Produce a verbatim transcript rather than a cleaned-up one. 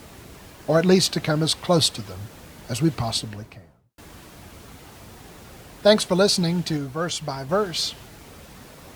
or at least to come as close to them as we possibly can. Thanks for listening to Verse by Verse.